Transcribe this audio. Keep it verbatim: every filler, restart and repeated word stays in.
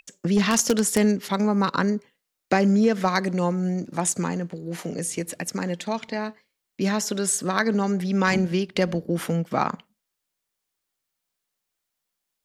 wie hast du das denn, fangen wir mal an, bei mir wahrgenommen, was meine Berufung ist jetzt als meine Tochter? Wie hast du das wahrgenommen, wie mein Weg der Berufung war?